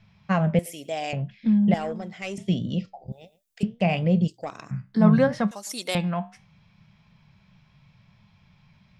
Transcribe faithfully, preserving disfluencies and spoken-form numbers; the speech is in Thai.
ค่ะมันเป็นสีแดงอืมแล้วมันให้สีของพริกแกงได้ดีกว่า เราอืมเลือกเฉพาะสีแดงเนาะ